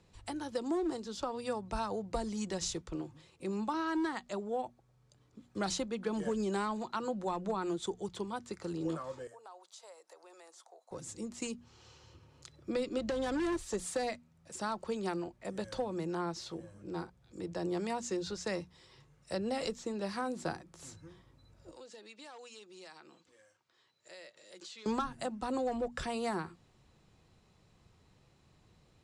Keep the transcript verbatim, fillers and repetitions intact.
And at the moment, so we are about leadership. No, in Bana, a war, Rashe Bedram Honina, Ano Boabuano, so automatically, no, now chair the women's caucus. Inti, me me Danyamia say, Sa Quenyano, a better me na so, na me Danyamia say, so say, and now it's in the hands that. Was a Bibia Uye Biano. Eh, Chima, a bano mo kaya.